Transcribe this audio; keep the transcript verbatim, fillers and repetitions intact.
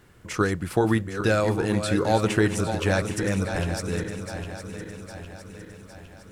trade before we delve into all the trades that the Jackets and the Pens did.